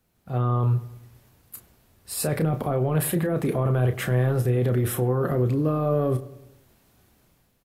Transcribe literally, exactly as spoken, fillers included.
Um, second up, I want to figure out the automatic trans, the A W four. I would love